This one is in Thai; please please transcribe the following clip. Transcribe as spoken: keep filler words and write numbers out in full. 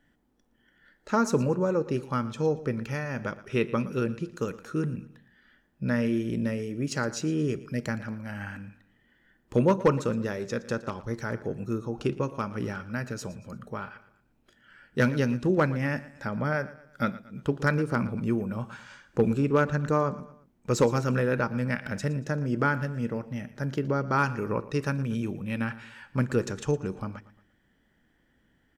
ถ้าสมมุติว่าเราตีความโชคเป็นแค่แบบเหตุบังเอิญที่เกิดขึ้นในในวิชาชีพในการทำงานผมว่าคนส่วนใหญ่จะจะตอบคล้ายๆผมคือเขาคิดว่าความพยายามน่าจะส่งผลกว่าอย่างอย่างทุกวันนี้ถามว่าทุกท่านที่ฟังผมอยู่เนาะผมคิดว่าท่านก็ประสบความสำเร็จระดับนึงอ่ะเช่นท่านมีบ้านท่านมีรถเนี่ยท่านคิดว่าบ้านหรือรถที่ท่านมีอยู่เนี่ยนะมันเกิดจากโชคหรือความ